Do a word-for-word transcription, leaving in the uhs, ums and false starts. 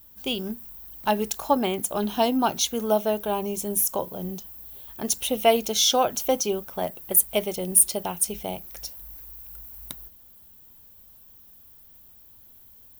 theme, I would comment on how much we love our grannies in Scotland and provide a short video clip as evidence to that effect.